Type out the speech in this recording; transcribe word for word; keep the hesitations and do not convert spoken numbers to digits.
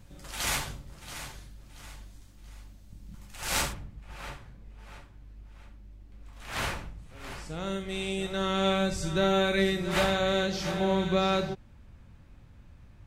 سمین است در این دشت مبد